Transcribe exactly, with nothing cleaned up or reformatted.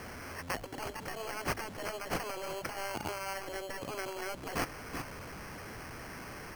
Doufám, měla stát jenom vaše maminka a jeden den i na mě.